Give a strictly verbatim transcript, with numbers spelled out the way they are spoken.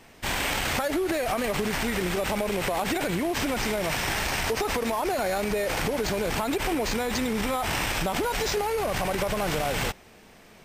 台風で雨が降り続いて水が溜まるのと明らかに様子が違います。おそらくこれも雨が止んで、どうでしょうね、さんじゅっぷんもしないうちに水がなくなってしまうような溜まり方なんじゃないでしょうか。